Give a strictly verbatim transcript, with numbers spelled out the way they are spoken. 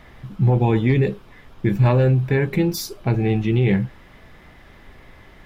Mobile Unit with Alan Perkins as an engineer.